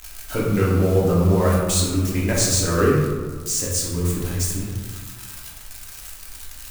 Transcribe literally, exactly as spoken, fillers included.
Hope no more than more absolutely necessary, said Sir Wilfrid hastily.